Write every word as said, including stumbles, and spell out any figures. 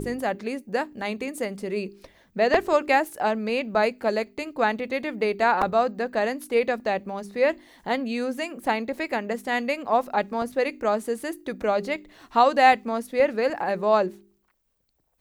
since at least the nineteenth century. Weather forecasts are made by collecting quantitative data about the current state of the atmosphere and using scientific understanding of atmospheric processes to project how the atmosphere will evolve.